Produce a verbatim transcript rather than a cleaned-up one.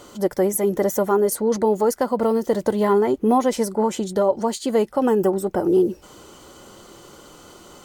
Gdy ktoś jest zainteresowany służbą w Wojskach Obrony Terytorialnej, może się zgłosić do właściwej komendy uzupełnień.